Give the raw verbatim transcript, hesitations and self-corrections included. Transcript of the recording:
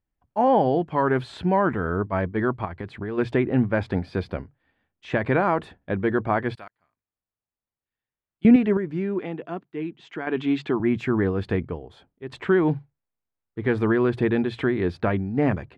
All part of Smarter by BiggerPockets real estate investing system. Check it out at bigger pockets dot com. You need to review and update strategies to reach your real estate goals. It's true, because the real estate industry is dynamic